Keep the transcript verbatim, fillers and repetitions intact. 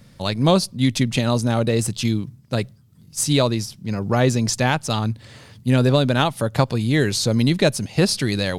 Like most YouTube channels nowadays that you like see all these, you know, rising stats on, you know, they've only been out for a couple of years. So, I mean, you've got some history there.